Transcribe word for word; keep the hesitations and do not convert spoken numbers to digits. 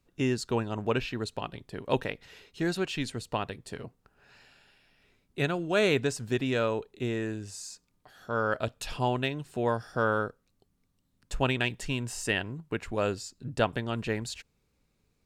is going on? What is she responding to? Okay, here's what she's responding to. In a way, this video is her atoning for her twenty nineteen sin, which was dumping on James.